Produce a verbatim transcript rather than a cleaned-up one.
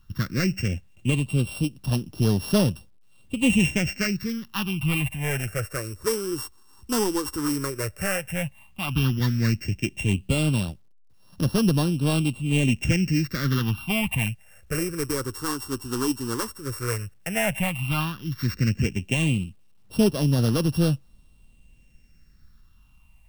In fact, later, the editor's think tank Keel said that this is frustrating, adding to a list of already frustrating things. No one wants to remake their character. That'll be a one-way ticket to burnout. And a friend of mine grinded from the early twenties to over level forty, believing he'd be able to transfer to the region the rest of us are in, and now chances are he's just going to quit the game. Said another Redditor,